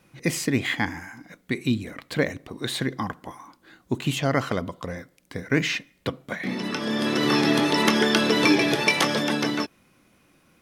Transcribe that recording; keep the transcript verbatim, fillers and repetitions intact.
إسري خا بإير تريل بو إسري أربع وكي شارخ لبقرة رش طبه